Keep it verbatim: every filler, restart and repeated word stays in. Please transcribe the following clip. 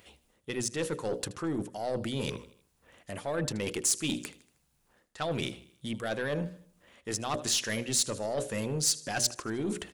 It is difficult to prove all being, and hard to make it speak. Tell me, ye brethren, is not the strangest of all things best proved?